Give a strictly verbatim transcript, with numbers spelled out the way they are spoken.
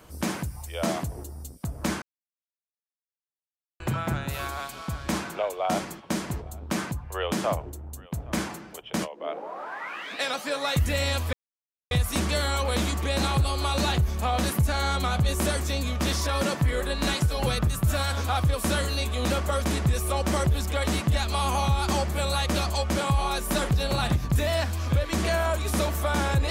Yeah. No lie. Real talk. What you know about it? And I feel like damn. Fancy girl, where you been all of my life? All this time I've been searching, you just showed up here tonight. So at this time, I feel certain the universe did this on purpose. Girl, you got my heart open like an open heart surgeon. Like, damn, baby girl, you so fine.